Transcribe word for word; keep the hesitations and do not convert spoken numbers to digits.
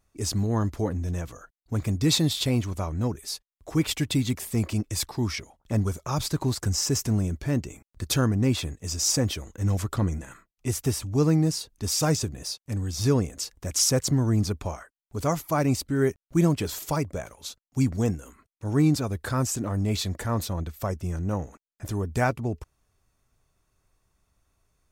is more important than ever. When conditions change without notice, quick strategic thinking is crucial. And with obstacles consistently impending, determination is essential in overcoming them. It's this willingness, decisiveness, and resilience that sets Marines apart. With our fighting spirit, we don't just fight battles, we win them. Marines are the constant our nation counts on to fight the unknown. And through adaptable